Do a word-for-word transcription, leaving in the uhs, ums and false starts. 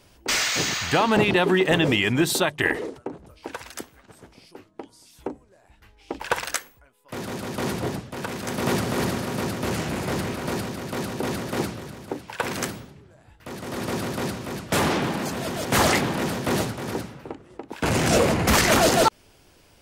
Dominate every enemy in this sector.